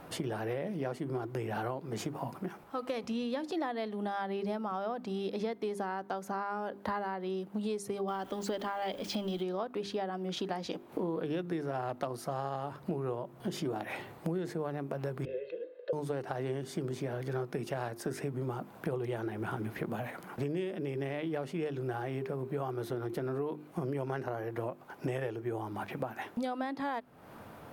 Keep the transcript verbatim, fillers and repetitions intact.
ရှိလာတယ်ရောက်ရှိပြီးမှသေတာတော့မရှိပါဘူးခင်ဗျဟုတ်ကဲ့ဒီရောက်ရှိလာတဲ့လူနာတွေထဲမှာရောဒီအရက်သေးစားတောက်စားထားတာတွေမူရည်စေဝါသုံးဆွဲထားတဲ့အခြေအနေတွေရောတွေ့ရှိရတာမျိုးရှိလားရှင်ဟိုအရက်သေးစားတောက်စားမှုတော့ရှိပါတယ်မူရည်စေဝါနဲ့ပတ်သက်ပြီးသုံးဆွဲထားခြင်းရှိမရှိတော့ကျွန်တော်သိချာစစ်ဆေးပြီးမှပြောလို့ရနိုင်မှာမျိုးဖြစ်ပါတယ်ဒီနေ့အနေနဲ့ရောက်ရှိတဲ့လူနာရေးအတွက်ကိုပြောရမယ်ဆိုရင်ကျွန်တော်တို့မျှော်မှန်းထားတာတော့နည်းတယ်လို့ပြောရမှာဖြစ်ပါတယ်မျှော်မှန်းထားတာ